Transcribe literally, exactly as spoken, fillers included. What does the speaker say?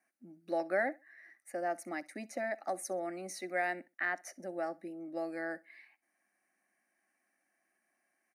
blogger. So that's my Twitter. Also on Instagram at the Wellbeing Blogger.